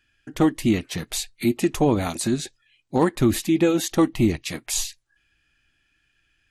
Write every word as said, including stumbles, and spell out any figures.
tortilla chips, eight to twelve ounces, or Tostitos tortilla chips.